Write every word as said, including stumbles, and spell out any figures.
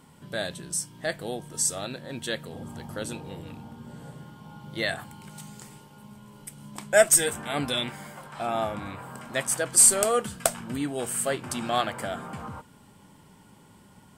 Badges. Heckle, the sun, and Jekyll, the crescent moon. Yeah. That's it. I'm done. Um, next episode, we will fight Demonica.